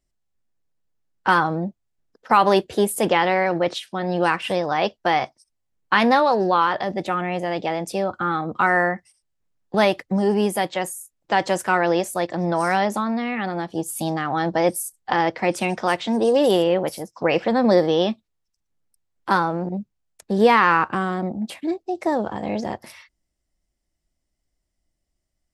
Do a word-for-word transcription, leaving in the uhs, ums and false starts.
um, probably piece together which one you actually like, but I know a lot of the genres that I get into um are like movies that just that just got released. Like Nora is on there. I don't know if you've seen that one, but it's a Criterion Collection D V D, which is great for the movie. Um, yeah, um, I'm trying to think of others that